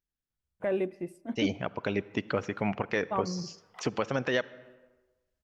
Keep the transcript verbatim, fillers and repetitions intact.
Apocalipsis. Sí, apocalíptico, así como porque, Zombie. pues, supuestamente ya